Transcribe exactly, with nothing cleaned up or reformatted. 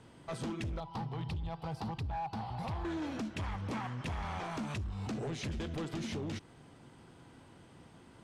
Gasolina por doidinha pra escutar. Hoje depois do show